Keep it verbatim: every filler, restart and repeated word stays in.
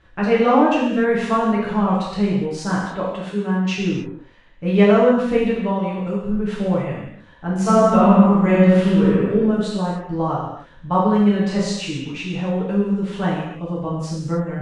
At a large and very finely carved table sat Doctor Fu Manchu, a yellow and faded volume open before him, and some dark red fluid, almost like blood, bubbling in a test tube which he held over the flame of a Bunsen burner.